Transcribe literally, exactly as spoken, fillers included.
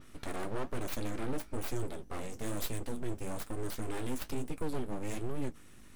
Nicaragua para celebrar la expulsión del país de doscientos veintidós connacionales críticos del gobierno y